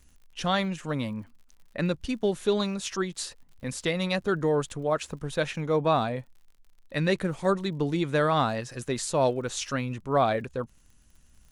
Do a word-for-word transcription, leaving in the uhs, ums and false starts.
chimes ringing, and the people filling the streets and standing at their doors to watch the procession go by, and they could hardly believe their eyes as they saw what a strange bride their